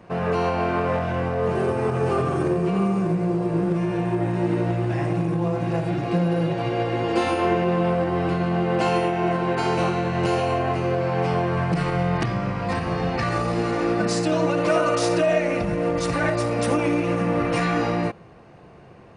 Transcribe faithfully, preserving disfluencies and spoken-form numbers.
Still the dark stain spreads between